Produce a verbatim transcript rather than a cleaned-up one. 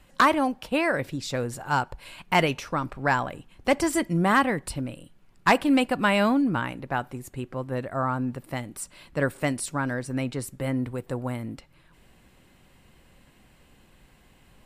I don't care if he shows up at a Trump rally. That doesn't matter to me. I can make up my own mind about these people that are on the fence, that are fence runners, and they just bend with the wind.